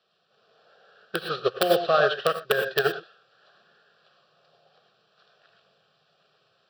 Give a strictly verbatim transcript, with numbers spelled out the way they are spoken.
This is the full-size truck bed tent.